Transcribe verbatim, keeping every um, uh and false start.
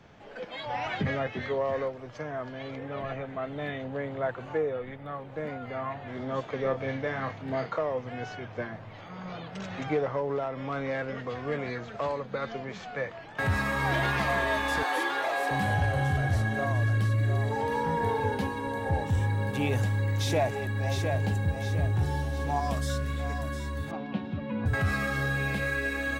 I like to go all over the town, man. You know, I hear my name ring like a bell, you know, ding dong, you know, because I've been down for my cause in this here thing. You get a whole lot of money out of it, but really it's all about the respect. Yeah, check, check, check, Moss.